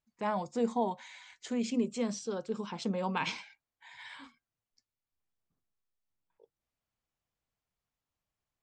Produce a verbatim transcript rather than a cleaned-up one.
当然，我最后出于心理建设，最后还是没有买。